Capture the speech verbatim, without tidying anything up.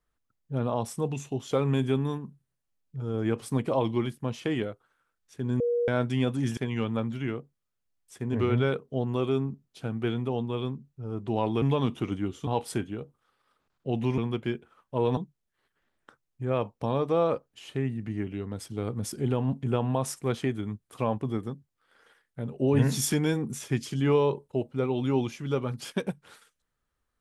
Yani aslında bu sosyal medyanın e, yapısındaki algoritma şey ya, senin beğendiğin ya da izlediğin seni yönlendiriyor. Hı Seni hı. böyle onların çemberinde, onların e, duvarlarından ötürü diyorsun, hapsediyor. O durumda bir alanın. Ya bana da şey gibi geliyor mesela. Mesela Elon, Elon Musk'la şey dedin, Trump'ı dedin. Yani o Hı. ikisinin seçiliyor, popüler oluyor oluşu bile bence